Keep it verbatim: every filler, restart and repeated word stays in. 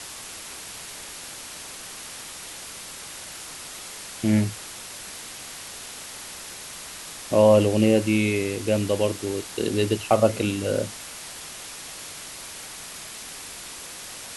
مم. اه الأغنية دي جامدة برضو، بت- بتحرك ال